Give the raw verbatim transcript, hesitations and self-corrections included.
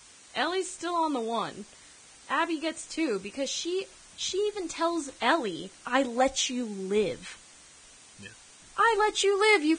Ellie's still on the one. Abby gets two, because she she even tells Ellie, I let you live. Yeah. I let you live, you